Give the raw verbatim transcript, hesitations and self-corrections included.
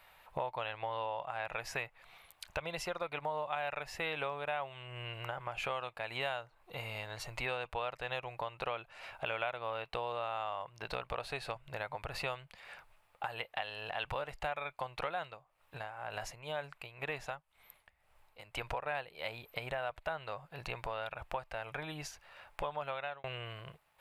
o con el modo A R C. También es cierto que el modo A R C logra una mayor calidad eh, en el sentido de poder tener un control a lo largo de, toda, de todo el proceso de la compresión, al, al, al poder estar controlando la, la señal que ingresa en tiempo real e, e ir adaptando el tiempo de respuesta del release. Podemos lograr un,